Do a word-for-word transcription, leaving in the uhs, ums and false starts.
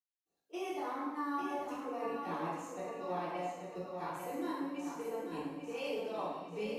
Ed ha una particolarità rispetto alle altre podcast, ma non vi svelo niente, lo do ben